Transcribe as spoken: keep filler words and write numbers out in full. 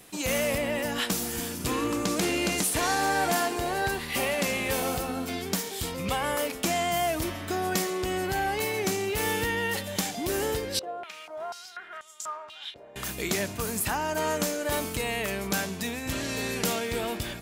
Yeah, 우리 사랑을 해요. 맑게 웃고 있는 아이의 눈처럼 예쁜 사랑을 함께 만들어요.